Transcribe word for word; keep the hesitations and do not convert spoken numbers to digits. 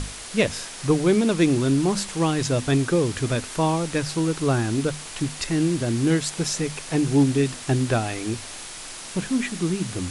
Yes, the women of England must rise up and go to that far desolate land to tend and nurse the sick and wounded and dying. But who should lead them?